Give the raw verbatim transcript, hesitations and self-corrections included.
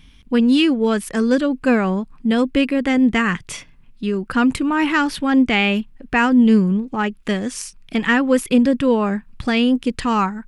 When you was a little girl, no bigger than that, you come to my house one day about noon like this, and I was in the door playing guitar.